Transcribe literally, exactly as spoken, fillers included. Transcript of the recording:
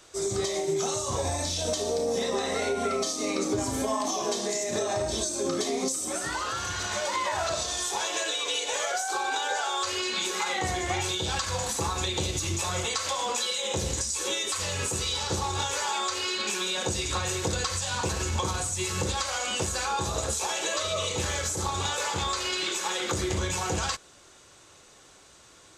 Yeah, my name may change, but I'm far from the man that I used to be. Finally the herbs come around. Behind me when the album for me get it on the phone, yeah. Sweet sensei come around. Me a take a little tap and pass it around town. Finally the herbs come around. Behind me when my